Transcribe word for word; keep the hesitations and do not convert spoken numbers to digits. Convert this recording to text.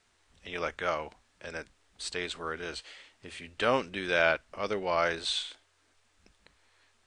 and you let go, and it stays where it is. If you don't do that, otherwise